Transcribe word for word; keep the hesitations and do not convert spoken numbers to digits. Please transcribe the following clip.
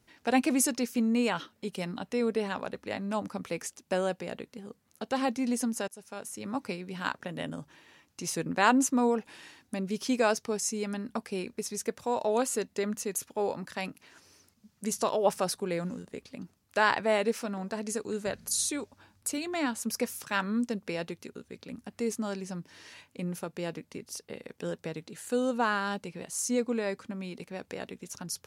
Hvordan kan vi så definere igen? Og det er jo det her, hvor det bliver enormt komplekst. Hvad er bæredygtighed? Og der har de ligesom sat sig for at sige, okay, vi har blandt andet de sytten verdensmål, men vi kigger også på at sige, jamen okay, hvis vi skal prøve at oversætte dem til et sprog omkring, vi står over for at skulle lave en udvikling. Der, hvad er det for nogen? Der har de så udvalgt syv temaer, som skal fremme den bæredygtige udvikling. Og det er sådan noget ligesom inden for bæredygtigt, øh, bæredygtige fødevarer, det kan være cirkulær økonomi, det kan være bæredygtig transport.